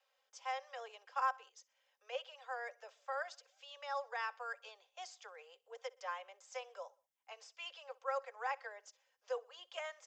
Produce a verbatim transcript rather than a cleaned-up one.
ten million copies, making her the first female rapper in history with a diamond single. And speaking of broken records, The Weeknd's